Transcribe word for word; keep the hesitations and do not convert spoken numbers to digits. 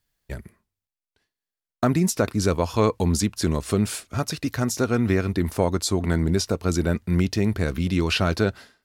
Am Dienstag dieser Woche um siebzehn Uhr fünf hat sich die Kanzlerin während dem vorgezogenen Ministerpräsidentenmeeting per Videoschalte